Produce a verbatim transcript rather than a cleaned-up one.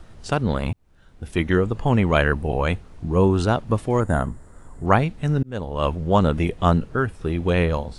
Suddenly, the figure of the Pony Rider boy rose up before them, right in the middle of one of the unearthly wails.